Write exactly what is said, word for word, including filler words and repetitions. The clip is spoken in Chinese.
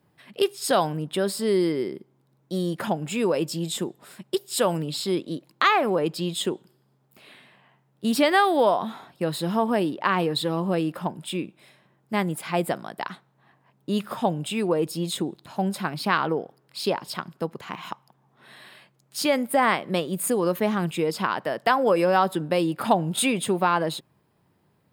一种你就是以恐惧为基础，一种你是以爱为基础。以前的我有时候会以爱，有时候会以恐惧，那你猜怎么打？以恐惧为基础，通常下落下场都不太好。现在每一次我都非常觉察的，当我又要准备以恐惧出发的时候，